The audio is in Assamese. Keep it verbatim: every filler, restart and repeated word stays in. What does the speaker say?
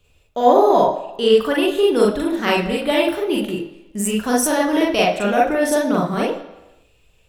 অ', এইখনেই সেই নতুন হাইব্ৰিড গাড়ীখন নেকি যিখন চলাবলৈ পেট্ৰলৰ প্ৰয়োজন নহয়?